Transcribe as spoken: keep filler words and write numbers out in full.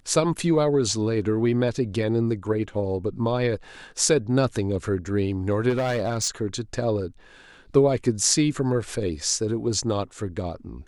Some few hours later we met again in the great hall, but Maya said nothing of her dream, nor did I ask her to tell it, though I could see from her face that it was not forgotten.